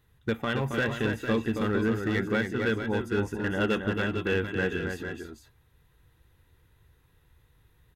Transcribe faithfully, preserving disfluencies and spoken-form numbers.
The final sessions focus on resisting aggressive impulses and other preventative measures.